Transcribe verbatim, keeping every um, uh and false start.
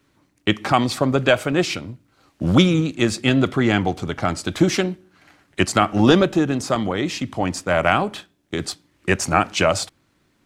It comes from the definition. We is in the preamble to the Constitution. It's not limited in some way. She points that out. It's, it's not just